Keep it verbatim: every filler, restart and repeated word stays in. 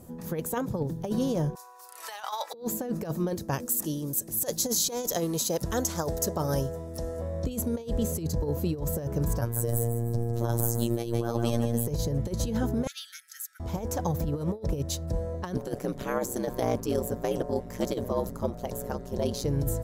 for example, a year. There are also government-backed schemes, such as shared ownership and help to buy. These may be suitable for your circumstances. Plus, you may well be in a position that you have many lenders prepared to offer you a mortgage, and the comparison of their deals available could involve complex calculations.